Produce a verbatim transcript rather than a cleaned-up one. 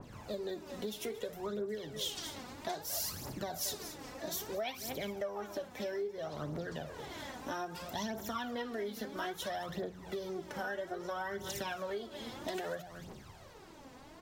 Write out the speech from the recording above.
in the district of Willow Ridge. That's that's, that's west and north of Perryville, Alberta. Um, I have fond memories of my childhood being part of a large family and a